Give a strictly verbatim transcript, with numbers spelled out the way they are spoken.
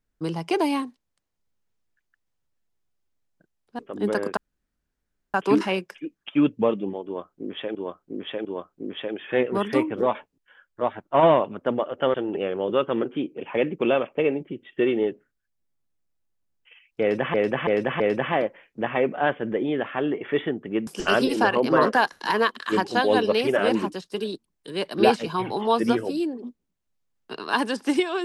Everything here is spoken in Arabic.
اعملها كده يعني. طب انت كنت هتقول كيوت حاجة كيوت برضو الموضوع، مش موضوع مش موضوع مش مش فاكر مش برضو. فاكر راحت راحت اه طب طب يعني موضوع، طب ما انت الحاجات دي كلها محتاجه ان انت تشتري ناس. يعني ده ح- يعني ده ح- يعني ده ح- يعني ده ح- ده هيبقى صدقيني ده حل efficient جدا اصل عن في ان فرق، ما هو هم انت انا يبقوا هتشغل موظفين ناس غير عندي. هتشتري غير لا ماشي، انت هم هتشتريهم. موظفين هتشتري